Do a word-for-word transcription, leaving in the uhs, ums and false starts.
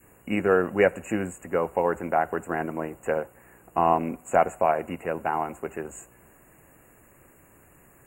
either we have to choose to go forwards and backwards randomly to um, satisfy a detailed balance, which is